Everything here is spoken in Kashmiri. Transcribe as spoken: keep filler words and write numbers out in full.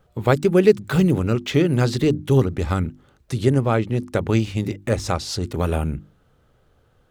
وتہِ ؤلِتھ گٔنۍ وُنل چھِ نظرِ دولہٕ بیہان تہٕ ینہٕ واجِنہِ تبٲہی ہٕندِ احساسہٕ سۭتۍ ولان ۔